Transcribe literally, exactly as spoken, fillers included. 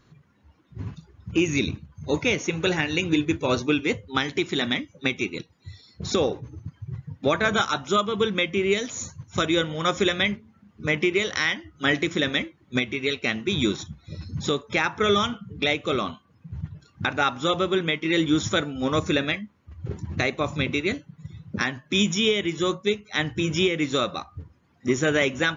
easily. Okay, simple handling will be possible with multi-filament material. So what are the absorbable materials for your monofilament material and multi-filament material can be used? So caprolon, glycolon are the absorbable material used for monofilament type of material, and P G A Resoquick and P G A Resorba, these are the examples